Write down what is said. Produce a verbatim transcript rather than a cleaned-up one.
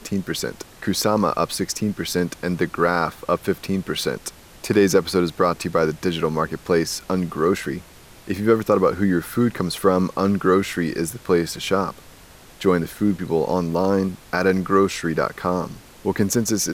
fifteen percent. Kusama up sixteen percent, and The Graph up fifteen percent. Today's episode is brought to you by the digital marketplace Ungrocery. If you've ever thought about who your food comes from, Ungrocery is the place to shop. Join the food people online at ungrocery dot com. Well, consensus